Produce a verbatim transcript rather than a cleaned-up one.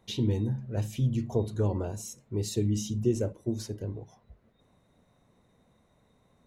Chimène, la fille du comte Gormas, mais celui-ci désapprouve cet amour.